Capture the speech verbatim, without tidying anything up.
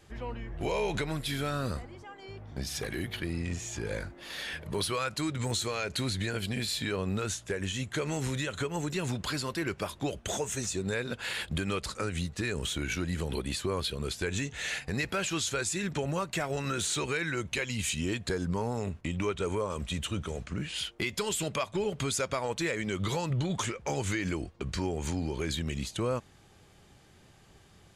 Jean-Luc. Wow, comment tu vas ? Salut Jean-Luc. Salut Chris. Bonsoir à toutes, bonsoir à tous, bienvenue sur Nostalgie. Comment vous dire, comment vous dire, vous présenter le parcours professionnel de notre invité en ce joli vendredi soir sur Nostalgie n'est pas chose facile pour moi car on ne saurait le qualifier tellement il doit avoir un petit truc en plus. Et tant son parcours peut s'apparenter à une grande boucle en vélo. Pour vous résumer l'histoire,